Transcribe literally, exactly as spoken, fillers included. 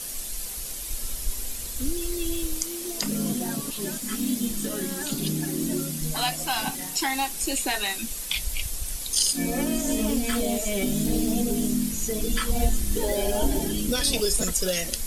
Alexa, turn up to seven. Now she listening to that.